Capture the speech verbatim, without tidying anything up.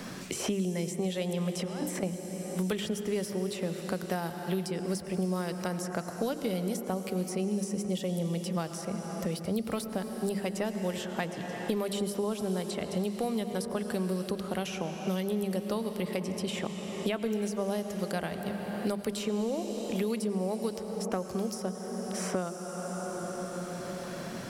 сильное снижение мотивации. В большинстве случаев, когда люди воспринимают танцы как хобби, они сталкиваются именно со снижением мотивации. То есть они просто не хотят больше ходить. Им очень сложно начать. Они помнят, насколько им было тут хорошо, но они не готовы приходить еще. Я бы не назвала это выгоранием. Но почему люди могут столкнуться с